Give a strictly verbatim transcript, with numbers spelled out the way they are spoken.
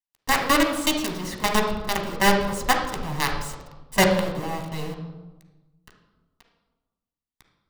That running city described from their perspective, perhaps, said Lord Larflew.